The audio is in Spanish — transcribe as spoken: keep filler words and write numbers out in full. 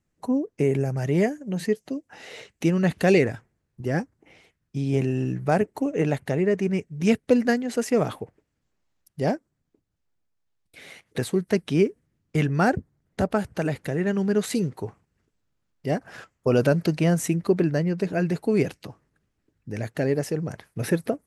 eh, la marea, ¿no es cierto? Tiene una escalera, ¿ya? Y el barco en la escalera tiene diez peldaños hacia abajo, ¿ya? Resulta que el mar tapa hasta la escalera número cinco, ¿ya? Por lo tanto, quedan cinco peldaños de- al descubierto de la escalera hacia el mar, ¿no es cierto?